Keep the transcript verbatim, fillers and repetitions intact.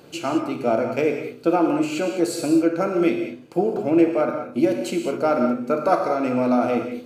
शांति कारक है तथा मनुष्यों के संगठन में फूट होने पर यह अच्छी प्रकार मित्रता कराने वाला है।